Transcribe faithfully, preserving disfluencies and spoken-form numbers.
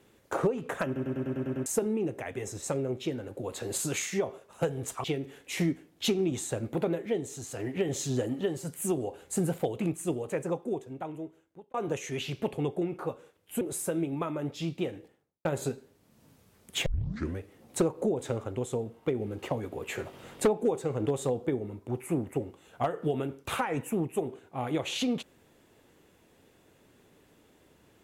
可以看生命的改变是相当艰难的过程，是需要很长时间去经历神，不断的认识神、认识人、认识自我，甚至否定自我。在这个过程当中，不断的学习不同的功课，最终生命慢慢积淀。但是，姊妹，这个过程很多时候被我们跳跃过去了，这个过程很多时候被我们不注重，而我们太注重啊、呃，要心。